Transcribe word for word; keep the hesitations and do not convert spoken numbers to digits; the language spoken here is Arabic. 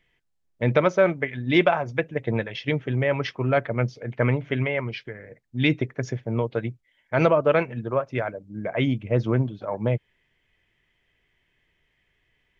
انت مثلا ب... ليه بقى هثبت لك ان ال عشرين في المية مش كلها، كمان ال ثمانين في المية مش في... ليه تكتسب في النقطه دي؟ انا بقدر انقل دلوقتي على ال- اي جهاز ويندوز او ماك